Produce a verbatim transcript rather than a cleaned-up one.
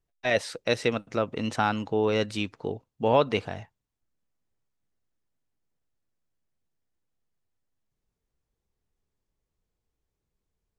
ऐस, ऐसे मतलब इंसान को या जीव को बहुत देखा है।